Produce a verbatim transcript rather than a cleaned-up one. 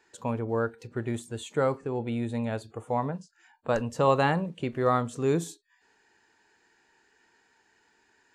It's going to work to produce the stroke that we'll be using as a performance. But until then, keep your arms loose.